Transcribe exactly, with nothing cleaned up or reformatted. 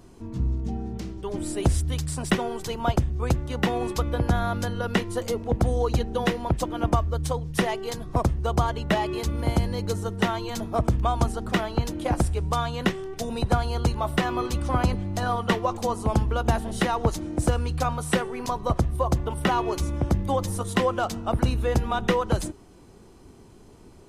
Don't say sticks and stones, they might break your bones, but the nine millimeter, it will bore your dome. I'm talking about the toe tagging, huh, the body bagging, man, niggas are dying, huh, mamas are crying, casket buying, boomy dying, leave my family crying. Hell no, I cause them bloodbaths and showers, semi-commissary, motherfuck them flowers. Thoughts of slaughter, of leaving my daughters.